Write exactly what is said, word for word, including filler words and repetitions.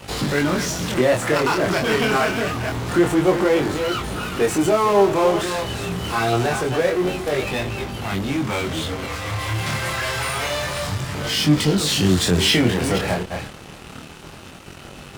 Very nice. Yes, great. Griff, we've upgraded. This is our old boat, and unless I'm greatly mistaken, our new boat. Shooters? Shooters. Shooters, okay.